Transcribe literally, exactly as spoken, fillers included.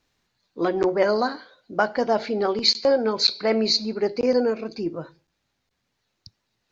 La novel·la va quedar finalista en els Premis Llibreter de Narrativa.